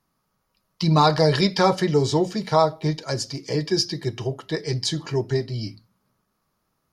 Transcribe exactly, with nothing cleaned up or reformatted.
Die Margarita Philosophica gilt als die älteste gedruckte Enzyklopädie.